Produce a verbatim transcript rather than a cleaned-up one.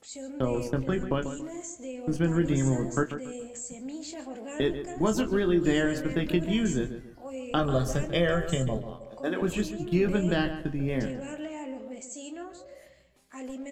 So, simply put, has been redeemable with purchase. It wasn't really theirs, but they could use it unless an heir came along. And then it was just given back to the heir.